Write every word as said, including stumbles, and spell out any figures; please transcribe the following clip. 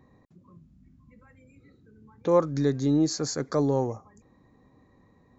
торт для дениса соколова